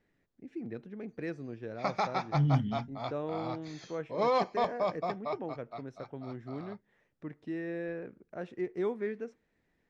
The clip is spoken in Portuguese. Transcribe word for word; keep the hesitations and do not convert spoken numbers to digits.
enfim, dentro de uma empresa no geral, sabe? Então, tipo, eu acho, acho que até, é até muito bom, cara, tu começar como um júnior, porque acho, eu, eu vejo dessa